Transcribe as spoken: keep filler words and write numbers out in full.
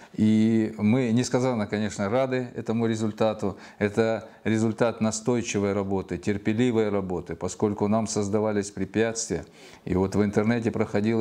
И мы несказанно, конечно, рады этому результату. Это результат настойчивой работы, терпеливой работы, поскольку нам создавались препятствия. И вот в интернете проходило